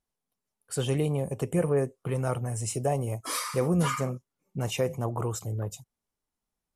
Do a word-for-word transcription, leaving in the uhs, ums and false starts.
К сожалению, это первое пленарное заседание, я вынужден начать на грустной ноте.